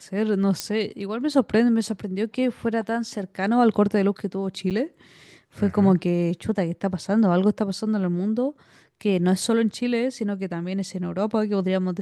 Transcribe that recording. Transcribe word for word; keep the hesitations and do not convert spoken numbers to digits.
Ser, no sé, igual me sorprende, me sorprendió que fuera tan cercano al corte de luz que tuvo Chile. Fue Ujú. como que, chuta, ¿qué está pasando? Algo está pasando en el mundo que no es solo en Chile, sino que también es en Europa, que podríamos